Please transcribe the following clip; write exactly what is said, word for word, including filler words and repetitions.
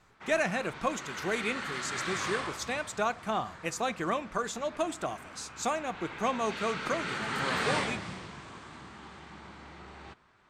Get ahead of postage rate increases this year with Stamps dot com. It's like your own personal post office. Sign up with promo code PROGRAM for a four-week